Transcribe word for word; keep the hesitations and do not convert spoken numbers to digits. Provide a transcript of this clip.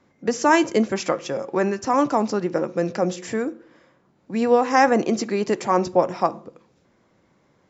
Besides infrastructure, when the town council development comes through, we will have an integrated transport hub.